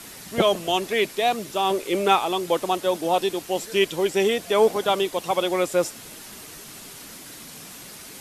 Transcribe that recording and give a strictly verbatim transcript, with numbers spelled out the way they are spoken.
প্ৰিয় মন্ত্ৰী টেম জাং ইমনা আলং বৰ্তমান তেওঁ গুৱাহাটীত উপস্থিত হৈছেহি তেওঁৰ সৈতে আমি কথা পাতিবলৈ চেষ্টা